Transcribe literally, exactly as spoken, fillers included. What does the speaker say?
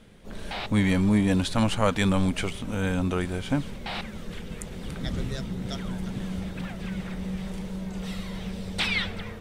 Muy bien, muy bien. Estamos abatiendo a muchos eh, androides, ¿eh?